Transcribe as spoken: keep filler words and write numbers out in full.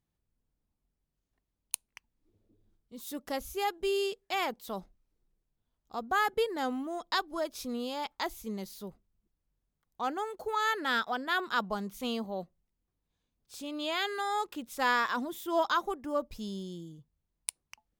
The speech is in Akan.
Nsu kɛseɛ bi retɔ. Ɔbaa bi nam mu aboa kyiniiɛ asi ne so. Ɔno nko ara na ɔnam abɔnten hɔ. Kyiniiɛ no kita ahosuo ahodoɔ pii.